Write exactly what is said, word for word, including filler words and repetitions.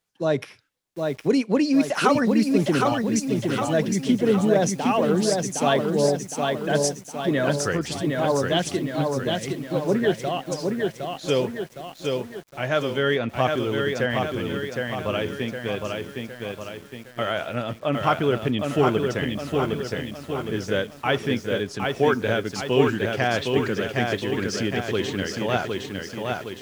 like, like, what do you, what do you, like, th- how, are you thinking how are you thinking about Like, if you keep it in U S dollars, it's like, well, it's like, that's, you know, that's purchasing power, that's getting power, that's getting, what are your thoughts? What are your thoughts? So, so I have a very unpopular libertarian opinion, but I think that, but I think that, but I think, all right, an unpopular opinion for libertarian, for libertarian, is that I think that it's important to have exposure to cash because I think that you're going to see a deflationary collapse.